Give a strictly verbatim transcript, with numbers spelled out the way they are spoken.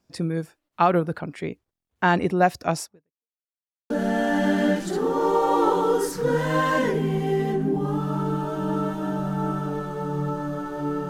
to move out of the country. And it left us with Let all swear in one.